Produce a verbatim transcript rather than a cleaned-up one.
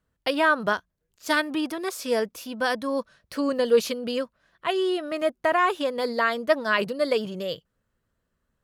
ꯑꯌꯥꯝꯕ, ꯆꯥꯟꯕꯤꯗꯨꯅ ꯁꯦꯜ ꯊꯤꯕ ꯑꯗꯨ ꯊꯨꯅ ꯂꯣꯏꯁꯤꯟꯕꯤꯌꯨ! ꯑꯩ ꯃꯤꯅꯤꯠ ꯇꯔꯥ ꯍꯦꯟꯅ ꯂꯥꯏꯟꯗ ꯉꯥꯏꯗꯨꯅ ꯂꯩꯔꯤꯅꯦ꯫